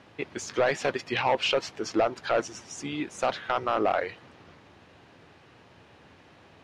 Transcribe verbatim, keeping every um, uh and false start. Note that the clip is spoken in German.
ist gleichzeitig die Hauptstadt des Landkreises Si-Satchanalai.